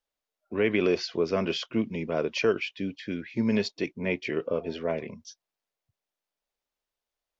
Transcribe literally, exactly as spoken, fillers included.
Rabelais was under scrutiny by the Church due to humanistic nature of his writings.